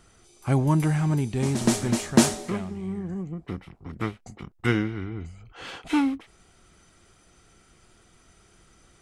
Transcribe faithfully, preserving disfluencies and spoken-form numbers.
I wonder how many days we've been trapped down here.